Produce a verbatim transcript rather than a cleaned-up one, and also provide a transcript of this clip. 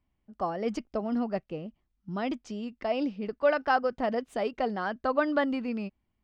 ಕಾಲೇಜಿಗ್ ತಗೊಂಡ್ಹೋಗಕ್ಕೆ ಮಡ್ಚಿ ಕೈಲ್ ಹಿಡ್ಕೊಳಕ್ಕಾಗೋ ಥರದ್ ಸೈಕಲ್‌ನ ತಗೊಂಡ್ಬಂದಿದೀನಿ.